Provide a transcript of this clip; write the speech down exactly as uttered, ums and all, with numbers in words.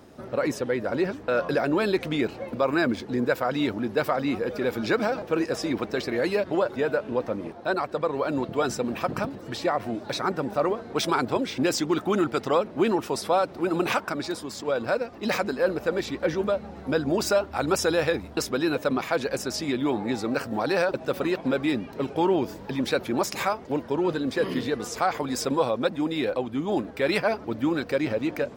رئيسة بعيد عليها. العنوان الكبير البرنامج اللي ندافع عليه واللي ندافع عليه ائتلاف الجبهة في الرئاسية وفي التشريعية هو القيادة الوطنية. أنا أعتبر أنه التوانسة من حقهم باش يعرفوا إيش عندهم ثروة وإيش ما عندهمش. الناس يقول لك وينو البترول وينو الفوسفات وينو، من حقهم باش يسألوا السؤال هذا. إلى حد الآن ما ثماش أجوبة ملموسة على المسألة هذه. بالنسبة لنا ثم حاجة أساسية اليوم يلزم نخدموا عليها، التفريق ما بين القروض اللي مشات في مصلحة والقروض اللي مشات في جيب الصحاح واللي يسموها مديونية أو ديون كريهة، والديون الكريهة هذيك